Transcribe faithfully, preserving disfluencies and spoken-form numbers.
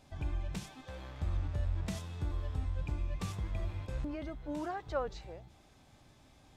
ये जो पूरा चर्च है